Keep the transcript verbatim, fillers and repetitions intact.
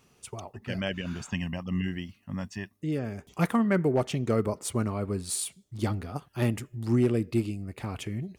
as well. Okay, yeah. Maybe I'm just thinking about the movie and that's it. Yeah. I can remember watching GoBots when I was younger and really digging the cartoon.